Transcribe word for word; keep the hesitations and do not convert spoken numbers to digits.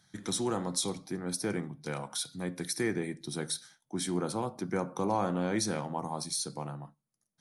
Ikka suuremat sorti investeeringute jaoks, näiteks teedeehituseks, kusjuures alati peab ka laenaja ise oma raha sisse panema.